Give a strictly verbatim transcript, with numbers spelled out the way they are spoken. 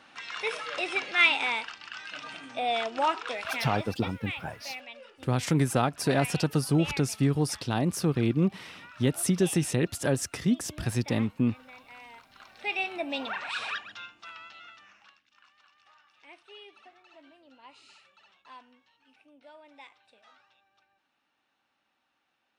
This isn't my uh, uh, walkthrough account. Zahlt das Land den Preis. Du hast schon gesagt, zuerst hat er versucht, das Virus klein zu reden. Jetzt sieht er sich selbst als Kriegspräsidenten. Put in the mini mush. After you put in the mini mush, um, you can go in that tube.